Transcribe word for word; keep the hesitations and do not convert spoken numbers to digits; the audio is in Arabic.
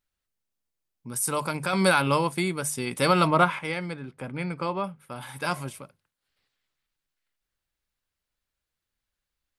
بس لو كان كمل على اللي هو فيه، بس تقريبا لما راح يعمل الكارنيه نقابة فاتقفش بقى.